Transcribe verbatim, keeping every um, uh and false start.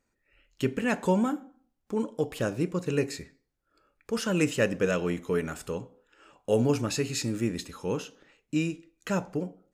Και πριν ακόμα πουν οποιαδήποτε λέξη. Πόσο αλήθεια αντιπαιδαγωγικό είναι αυτό, όμως μας έχει συμβεί δυστυχώς ή κάπου